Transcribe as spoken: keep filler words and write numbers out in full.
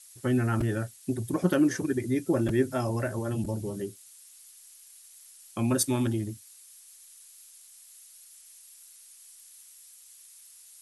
الفاينل عامل ايه ده؟ انتوا بتروحوا تعملوا شغل بايديكم ولا بيبقى ورقه وقلم برضه ولا ايه؟ امال اسمه عمل ايه دي؟